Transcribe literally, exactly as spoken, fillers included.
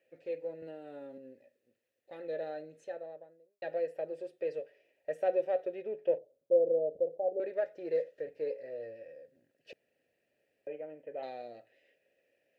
anche con quando era iniziata la pandemia, poi è stato sospeso, è stato fatto di tutto per, per farlo ripartire, perché eh, praticamente da